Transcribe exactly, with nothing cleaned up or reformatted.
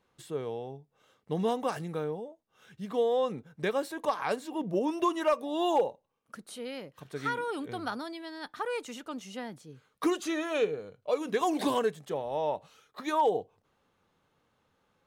있어요. 너무한 거 아닌가요? 이건 내가 쓸 거 안 쓰고 모은 돈이라고. 그치. 갑자기 하루 용돈 예. 만 원이면 하루에 주실 건 주셔야지. 그렇지. 아 이건 내가 울컥하네 진짜. 그게요.